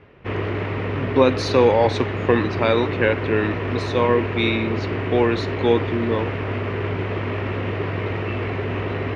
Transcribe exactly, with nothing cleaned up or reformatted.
Bledsoe also performed the title character in Mussorgsky's Boris Godunov.